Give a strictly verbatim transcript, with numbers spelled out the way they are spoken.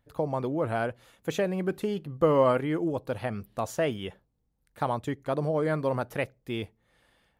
kommande år här. Försäljning i butik bör ju återhämta sig, kan man tycka. De har ju ändå de här trettio